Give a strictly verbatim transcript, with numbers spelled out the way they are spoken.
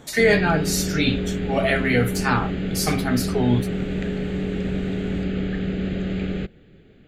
Trianad Street, or area of town, is sometimes called